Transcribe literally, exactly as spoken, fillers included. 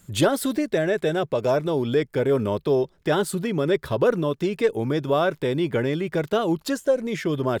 જ્યાં સુધી તેણે તેના પગારનો ઉલ્લેખ કર્યો નહોતો ત્યાં સુધી મને ખબર નહોતી કે ઉમેદવાર તેની ગણેલી કરતાં ઉચ્ચ સ્તરની શોધમાં છે.